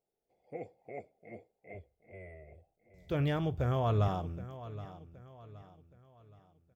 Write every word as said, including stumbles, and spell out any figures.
Torniamo però alla,